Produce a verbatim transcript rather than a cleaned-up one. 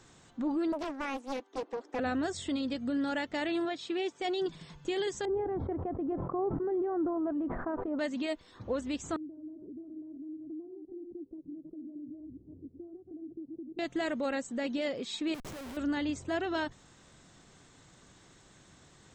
Bugungi vaziyatga to'xtalamiz. Shuningdek, Gulnora Karimova Shvetsiyaning Telesonera shirkatiga ko'p million dollarlik xavf evaziga O'zbekiston davlat borasidagi Shvetsiya jurnalistlari va